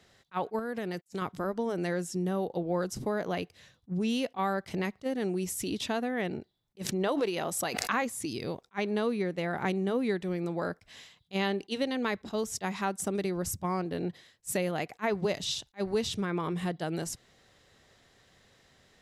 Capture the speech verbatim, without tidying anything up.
outward and it's not verbal and there's no awards for it. Like, we are connected and we see each other. And if nobody else, like, I see you, I know you're there. I know you're doing the work. And even in my post, I had somebody respond and say, like, I wish, I wish my mom had done this.